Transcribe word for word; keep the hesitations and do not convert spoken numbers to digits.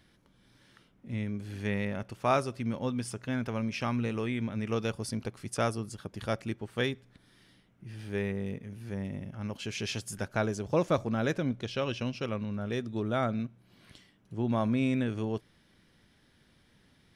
והתופעה הזאת היא מאוד מסקרנת, אבל משם לאלוהים, אני לא יודע איך עושים את הקפיצה הזאת, זה חתיכת ליפ אוף פייט, ואני לא חושב שיש הצדקה לזה. בכל אופן, אנחנו נעלה את המתקשר הראשון שלנו, נעלה את גולן, והוא מאמין, והוא